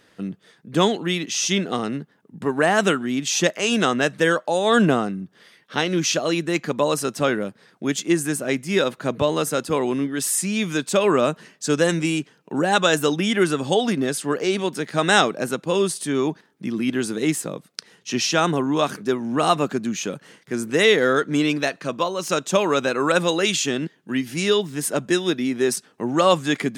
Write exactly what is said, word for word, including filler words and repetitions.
Don't read shin'an, but rather read she'enan, that there are none. Hainu shalidei Kabbalas HaTorah, which is this idea of Kabbalas HaTorah. When we receive the Torah, so then the rabbis, the leaders of holiness, were able to come out, as opposed to the leaders of Esav. Shesham haruach de Rava Kedusha, because there, meaning that Kabbalas HaTorah, that revelation, revealed this ability, this Rav de Kedusha.